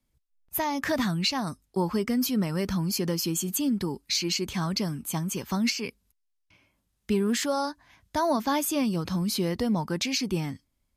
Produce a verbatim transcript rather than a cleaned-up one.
在课堂上，我会根据每位同学的学习进度实时调整讲解方式。比如说，当我发现有同学对某个知识点